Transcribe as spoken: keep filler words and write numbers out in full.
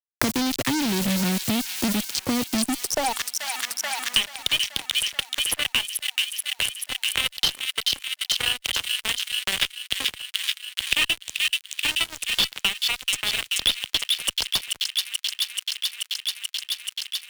Da bin ich Angelegenheiten, die Wichtigkeiten nicht so.